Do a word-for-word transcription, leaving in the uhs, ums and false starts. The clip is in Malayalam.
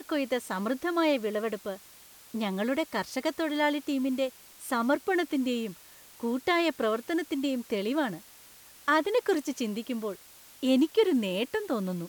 കൊയ്ത സമൃദ്ധമായ വിളവെടുപ്പ് ഞങ്ങളുടെ കർഷകത്തൊഴിലാളി ടീമിന്റെ സമർപ്പണത്തിന്റെയും കൂട്ടായ പ്രവർത്തനത്തിന്റെയും തെളിവാണ്. അതിനെക്കുറിച്ച് ചിന്തിക്കുമ്പോൾ എനിക്കൊരു നേട്ടം തോന്നുന്നു.